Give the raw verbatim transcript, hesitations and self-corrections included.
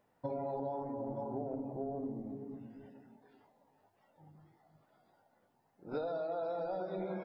ربكم ذلك